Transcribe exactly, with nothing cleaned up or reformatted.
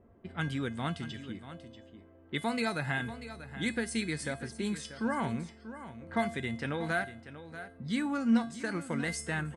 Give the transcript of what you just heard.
take undue advantage of you. If on the other hand, you perceive yourself as being strong, confident and all that, you will not settle for less than